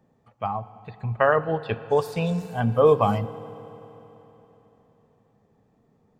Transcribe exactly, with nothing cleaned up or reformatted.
Wow, it's comparable to porcine and bovine.